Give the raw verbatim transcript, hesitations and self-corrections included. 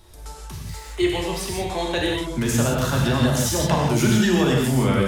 Et bonjour Simon, comment allez-vous ? Mais ça va très bien, merci. On parle de jeux vidéo avec vous. Euh,